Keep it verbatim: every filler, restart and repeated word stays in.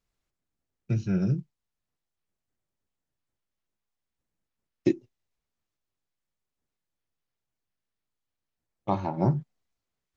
Ujú. Sí. Ajá.